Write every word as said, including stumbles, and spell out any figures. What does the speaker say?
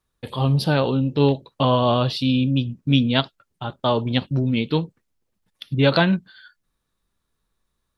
Ya, kalau misalnya untuk eh, si mi- minyak atau minyak bumi itu dia kan